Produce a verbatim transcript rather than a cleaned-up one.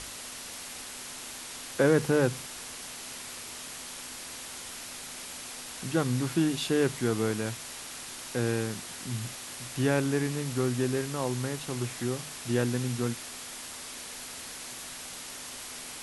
Evet, evet. Hocam Luffy şey yapıyor böyle. e, Diğerlerinin gölgelerini almaya çalışıyor. Diğerlerinin göl